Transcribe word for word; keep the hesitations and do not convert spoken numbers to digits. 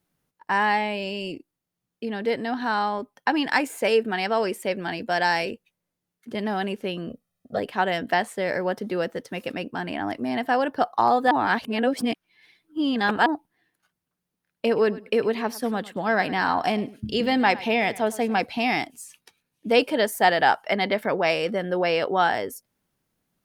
I, you know, didn't know how I mean, I saved money, I've always saved money, but I didn't know anything, like, how to invest it or what to do with it to make it make money, and I'm like, "Man, if I would've put all of that it would it would have so much more right now," and even my parents I was saying my parents, they coulda set it up in a different way than the way it was.